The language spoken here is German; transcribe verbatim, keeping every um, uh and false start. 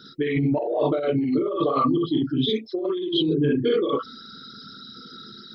wegen Bauarbeiten hören, dann muss die Physik vorlesen in den Bürger.